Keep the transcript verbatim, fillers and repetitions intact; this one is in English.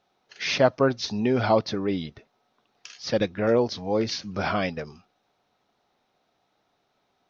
"Shepherds knew how to read," said a girl's voice behind him.